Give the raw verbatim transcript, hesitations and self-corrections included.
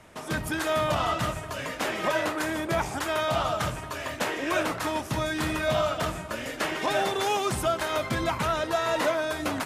هومين احنا والكوفية وروسنا بالعلالي